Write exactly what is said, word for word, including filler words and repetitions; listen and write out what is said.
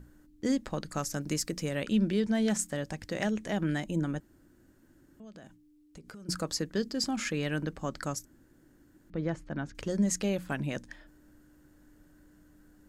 I podcasten diskuterar inbjudna gäster ett aktuellt ämne inom ett område. Det kunskapsutbyte som sker under podcast på gästernas kliniska erfarenhet